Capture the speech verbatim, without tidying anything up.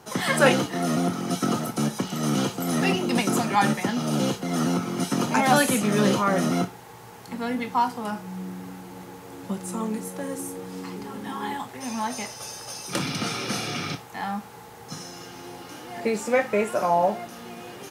It's like we can make this on GarageBand. I feel like it'd be really hard. I feel like it'd be possible though. What song is this? I don't know. I don't think I'm gonna like it. No. Can you see my face at all?